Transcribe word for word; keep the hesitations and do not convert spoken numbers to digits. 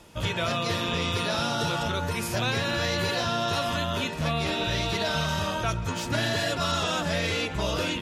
Ti dal kroky své a zvedni tvár, tak už neváhej, pojď